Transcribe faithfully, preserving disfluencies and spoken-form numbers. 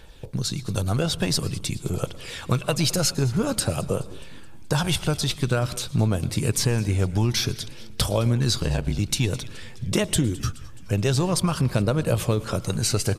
Musik. Und dann haben wir Space Oddity gehört. Und als ich das gehört habe, da habe ich plötzlich gedacht, Moment, die erzählen dir hier Bullshit. Träumen ist rehabilitiert. Der Typ, wenn der sowas machen kann, damit Erfolg hat, dann ist das der